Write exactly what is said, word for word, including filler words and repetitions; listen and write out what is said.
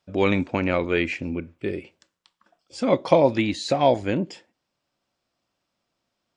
boiling point elevation would be. So I'll call the solvent